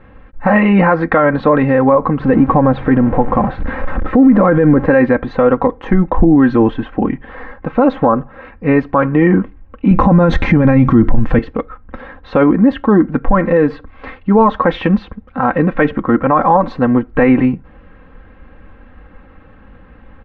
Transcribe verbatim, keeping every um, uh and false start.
Hey, how's it going? It's Ollie here. Welcome to the E-Commerce Freedom Podcast. Before we dive in with today's episode, I've got two cool resources for you. The first one is my new e-commerce Q and A group on Facebook. So in this group, the point is you ask questions uh, in the Facebook group and I answer them with daily